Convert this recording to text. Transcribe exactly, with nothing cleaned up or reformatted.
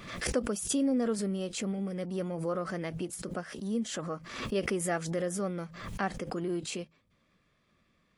хто постійно не розуміє, чому ми не б'ємо ворога на підступах іншого, який завжди резонно, артикулюючи